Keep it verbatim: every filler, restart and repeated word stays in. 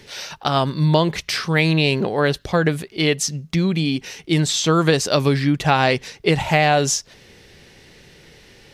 um, monk training or as part of its duty in service of Ojutai, it has